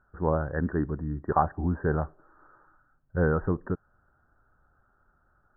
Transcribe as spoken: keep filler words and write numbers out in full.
hvor angriber de, de raske hudceller. Øh, og så